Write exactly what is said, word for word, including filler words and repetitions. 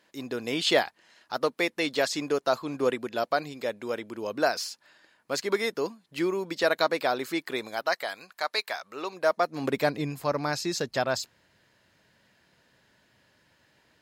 Indonesia atau P T Jasindo tahun dua ribu delapan hingga dua ribu dua belas. Meski begitu, juru bicara K P K Ali Fikri mengatakan K P K belum dapat memberikan informasi secara